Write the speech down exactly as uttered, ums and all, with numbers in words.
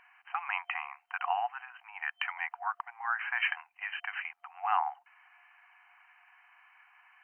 Some maintain that all that is needed to make workmen more efficient is to feed them well.